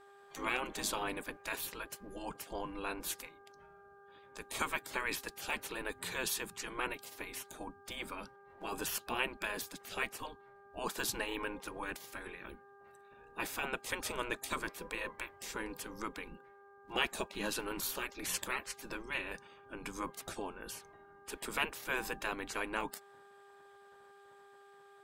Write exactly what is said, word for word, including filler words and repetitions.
brown design of a desolate, war-torn landscape. The cover carries the title in a cursive Germanic face called Diva, while the spine bears the title, author's name and the word folio. I found the printing on the cover to be a bit prone to rubbing. My copy has an unsightly scratch to the rear and rubbed corners. To prevent further damage, I now